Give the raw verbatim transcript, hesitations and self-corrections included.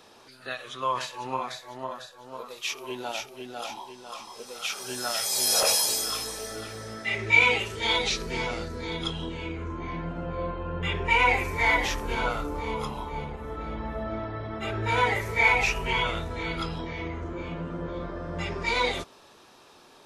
that is lost and lost and lost and lost. What they truly love, truly love, truly love, what they truly love, truly love, truly love, truly love.